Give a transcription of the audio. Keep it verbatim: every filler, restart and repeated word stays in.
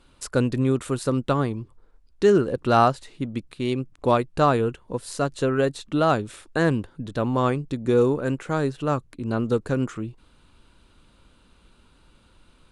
This continued for some time, till at last he became quite tired of such a wretched life, and determined to go and try his luck in another country.